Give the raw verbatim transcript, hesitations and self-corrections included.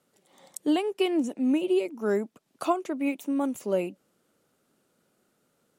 Lincoln's Media Group contributes monthly.